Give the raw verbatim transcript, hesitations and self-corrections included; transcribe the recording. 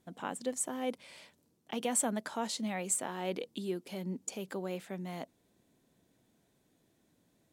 the positive side. I guess on the cautionary side, you can take away from it